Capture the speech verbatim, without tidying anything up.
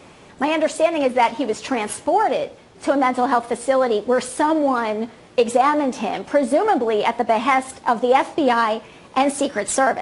My understanding is that he was transported to a mental health facility where someone examined him, presumably at the behest of the F B I and Secret Service.